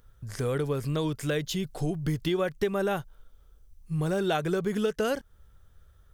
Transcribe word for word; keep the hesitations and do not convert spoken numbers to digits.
जड वजनं उचलायची खूप भीती वाटते मला. मला लागलं बिगलं तर?